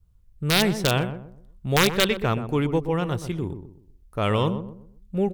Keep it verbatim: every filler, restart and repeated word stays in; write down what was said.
নাই ছাৰ, মই কালি কাম কৰিব পৰা নাছিলো কাৰণ মোৰ